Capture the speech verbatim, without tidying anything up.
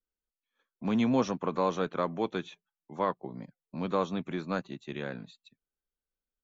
Мы не можем продолжать работать в вакууме; мы должны признать эти реальности.